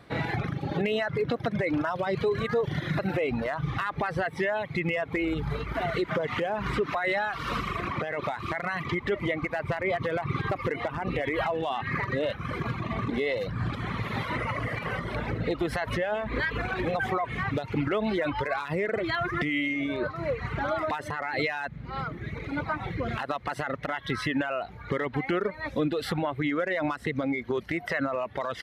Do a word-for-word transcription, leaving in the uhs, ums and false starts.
Niat itu penting, nawa itu itu penting ya. Apa saja diniati ibadah supaya barokah, karena hidup yang kita cari adalah keberkahan dari Allah. Yeah. Yeah. Itu saja ngevlog Mbah Gemblung yang berakhir di pasar rakyat atau pasar tradisional Borobudur. Untuk semua viewer yang masih mengikuti channel Poros